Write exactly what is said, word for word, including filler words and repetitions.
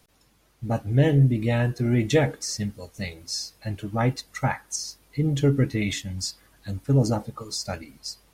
But men began to reject simple things and to write tracts, interpretations, and philosophical studies.